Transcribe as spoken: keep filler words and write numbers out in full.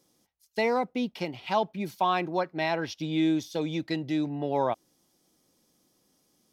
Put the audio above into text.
Therapy can help you find what matters to you so you can do more of it.